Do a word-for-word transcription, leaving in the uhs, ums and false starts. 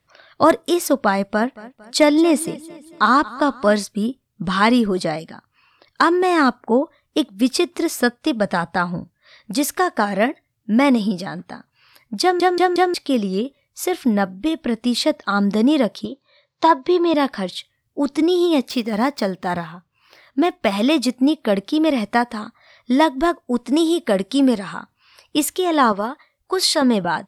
और इस उपाय पर चलने से आपका पर्स भी भारी हो जाएगा। अब मैं आपको एक विचित्र सत्य बताता हूँ जिसका कारण मैं नहीं जानता। जब जब जब जब के लिए सिर्फ नब्बे प्रतिशत आमदनी रखी तब भी मेरा खर्च उतनी ही अच्छी तरह चलता रहा। मैं पहले जितनी कड़की में रहता था लगभग उतनी ही कड़की में रहा। इसके अलावा कुछ समय बाद